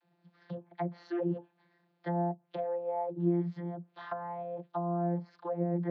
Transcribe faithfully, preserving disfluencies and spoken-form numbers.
and three. The area is pi r squared.